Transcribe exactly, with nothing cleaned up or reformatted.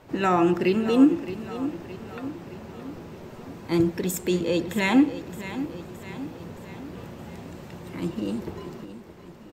long green bean and crispy eggplant right here.